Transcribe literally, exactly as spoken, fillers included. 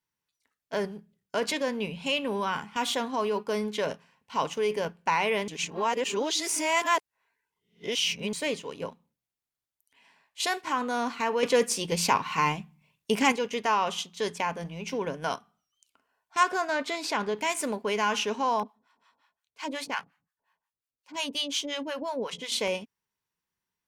嗯，而这个女黑奴啊，她身后又跟着跑出了一个白人，就是我的数十岁啊，十岁左右，身旁呢还围着几个小孩，一看就知道是这家的女主人了。哈克呢正想着该怎么回答的时候，他就想，他一定是会问我是谁，